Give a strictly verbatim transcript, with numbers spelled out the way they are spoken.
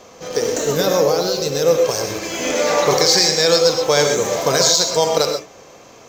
Viene a robar el dinero al pueblo, porque ese dinero es del pueblo, con eso se compra